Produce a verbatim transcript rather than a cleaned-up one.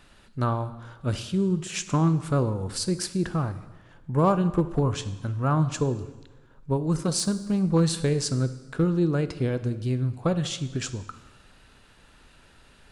Now a huge, strong fellow of six feet high, broad in proportion and round-shouldered, but with a simpering boy's face and a curly light hair that gave him quite a sheepish look.